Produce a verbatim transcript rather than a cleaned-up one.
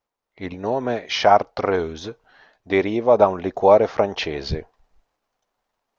Il nome "chartreuse" deriva da un liquore francese.